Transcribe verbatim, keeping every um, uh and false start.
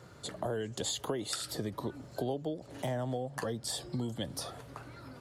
are a disgrace to the global animal rights movement.